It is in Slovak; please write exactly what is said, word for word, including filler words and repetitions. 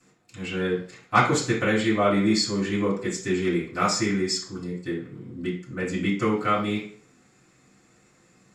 že ako ste prežívali vy svoj život, keď ste žili na sídlisku, niekde medzi bytovkami.